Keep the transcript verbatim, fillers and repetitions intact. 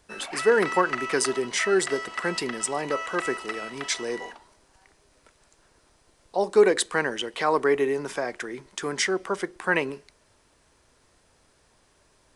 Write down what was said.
It's very important because it ensures that the printing is lined up perfectly on each label. All Gotex printers are calibrated in the factory to ensure perfect printing